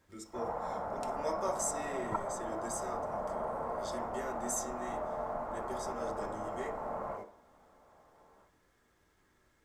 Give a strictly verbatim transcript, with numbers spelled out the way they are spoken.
Le sport. Donc, pour ma part, c'est c'est le dessin. Donc, euh, j'aime bien dessiner les personnages d'animé.